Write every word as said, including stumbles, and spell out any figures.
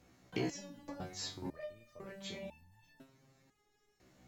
Isn't Butts ready for a change?